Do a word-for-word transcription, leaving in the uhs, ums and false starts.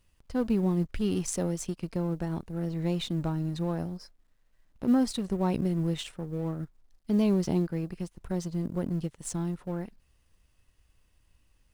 Toby wanted peace so as he could go about the reservation buying his oils. But most of the white men wished for war, and they was angry because the president wouldn't give the sign for it.